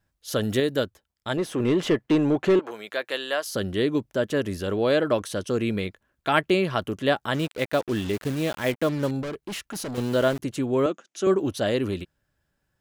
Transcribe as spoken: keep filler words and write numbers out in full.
संजय दत्त आनी सुनील शेट्टीन मुखेल भुमिका केल्ल्या संजय गुप्ताच्या रिझर्वोयर डॉग्साचो रिमेक, कांटे हातूंतल्या आनीक एका उल्लेखनीय आयटम नंबर इश्क समुंदरान तिची वळख चड उंचायेर व्हेली.